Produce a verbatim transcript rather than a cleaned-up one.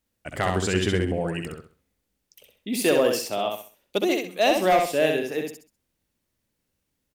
that conversation anymore either. U C L A is tough. But they, as Ralph said, it's, it's